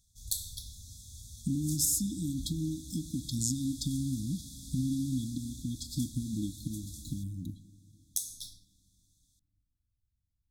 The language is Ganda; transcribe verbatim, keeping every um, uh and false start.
Mu nsi entono equity z'eyitamu mulimu ne Democratic Republic of Congo.